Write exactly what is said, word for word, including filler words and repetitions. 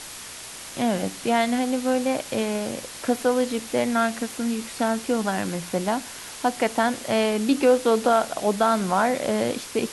Evet, yani hani böyle e, kasalı jiplerin arkasını yükseltiyorlar mesela. Hakikaten e, bir göz oda odan var. E, işte